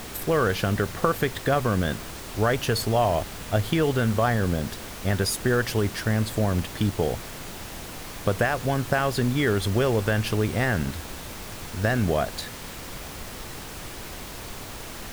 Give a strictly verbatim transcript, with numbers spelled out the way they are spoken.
flourish under perfect government, righteous law, a healed environment, and a spiritually transformed people. But that one thousand years will eventually end. Then what?